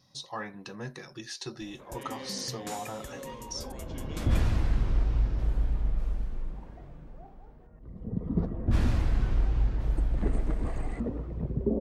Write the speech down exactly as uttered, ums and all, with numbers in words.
are endemic at least to the Ogasawara Islands.